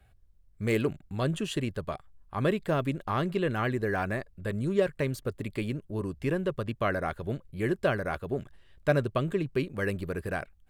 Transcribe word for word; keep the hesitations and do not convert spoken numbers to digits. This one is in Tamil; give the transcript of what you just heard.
மேலும் மஞ்சுஸ்ரீ தபா அமெரிக்காவின் ஆங்கில நாளிதழான தி நியூயார்க் டைம்ஸ் பத்திரிகையின் ஒரு திறந்த பதிப்பாளராகவும் எழுத்தாளராகவும் தனது பங்களிப்பை வழங்கி வருகிறார்.